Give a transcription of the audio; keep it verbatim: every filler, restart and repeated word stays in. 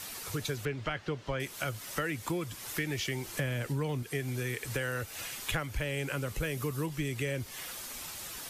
which has been backed up by a very good finishing uh, run in the, their campaign, and they're playing good rugby again.